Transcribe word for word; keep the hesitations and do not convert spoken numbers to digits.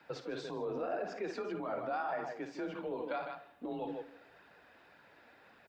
as pessoas, ah, esqueceu de guardar, esqueceu de colocar num local.